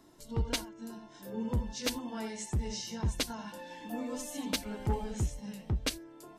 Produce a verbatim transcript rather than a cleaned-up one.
Odată un om ce nu mai este și asta nu e o simplă poveste.